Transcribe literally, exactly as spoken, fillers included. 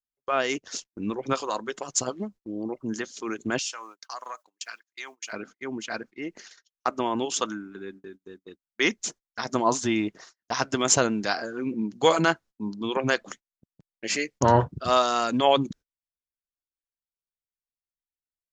بقى ايه، نروح ناخد عربيه واحد صاحبنا ونروح نلف ونتمشى ونتحرك ومش عارف ايه ومش عارف ايه ومش عارف ايه لحد ما نوصل لل- لل- لل- للبيت. لحد ما قصدي لحد مثلا جوعنا بنروح ناكل. ماشي. اه. آه نقعد